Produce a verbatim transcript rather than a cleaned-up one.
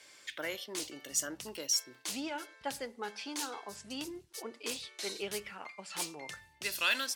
Sprechen mit interessanten Gästen. Wir, das sind Martina aus Wien und ich bin Erika aus Hamburg. Wir freuen uns,